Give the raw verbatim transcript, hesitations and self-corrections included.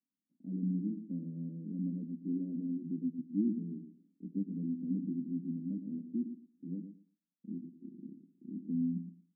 à l'Amérique, la maladie qu'il y a avant les deux entreprises, et, et toi, ça va nous permettre de vivre une vie normale par la suite, tu vois. Et, et, et comme